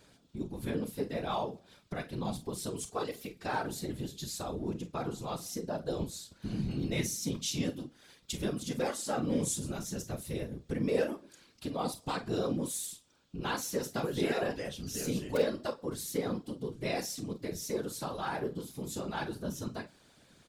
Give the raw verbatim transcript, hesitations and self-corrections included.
e o governo federal para que nós possamos qualificar o serviço de saúde para os nossos cidadãos. Uhum. E nesse sentido, tivemos diversos anúncios na sexta-feira. Primeiro, que nós pagamos na sexta-feira cinquenta por cento do décimo terceiro salário dos funcionários da Santa Casa.